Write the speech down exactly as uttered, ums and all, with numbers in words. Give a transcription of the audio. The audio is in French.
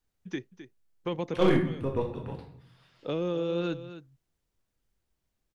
T. Peu importe la Ah oui, peu importe, peu importe. Euh,